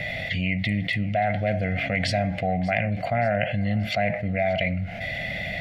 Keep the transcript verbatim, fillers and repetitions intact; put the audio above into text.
Due to bad weather, for example, might require an in-flight rerouting.